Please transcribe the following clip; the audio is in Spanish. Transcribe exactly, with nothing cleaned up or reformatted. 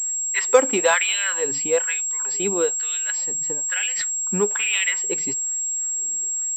Es partidaria del cierre progresivo de todas las ce- centrales nucleares existentes.